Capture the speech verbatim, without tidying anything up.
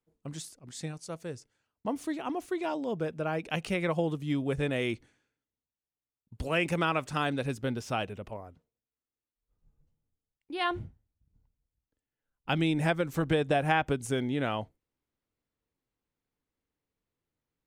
I'm just I'm just saying how stuff is. I'm free. I'm a freak out a little bit that I, I can't get a hold of you within a blank amount of time that has been decided upon. Yeah. I mean, heaven forbid that happens, and you know,